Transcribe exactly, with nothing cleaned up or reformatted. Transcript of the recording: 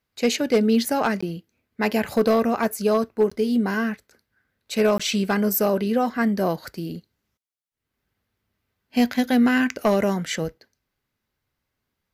چه شده میرزا علی؟ مگر خدا را از یاد برده ای مرد؟ چرا شیون و زاری را انداختی؟ حقحق مرد آرام شد.